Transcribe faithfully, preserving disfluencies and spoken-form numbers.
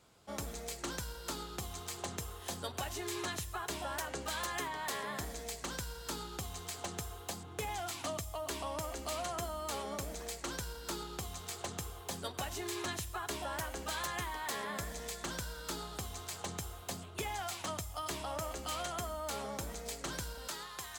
Não pode mais parar, parar. Yeah, oh, oh, oh, oh. Não pode mais parar, parar. Yeah, oh, oh, oh, oh.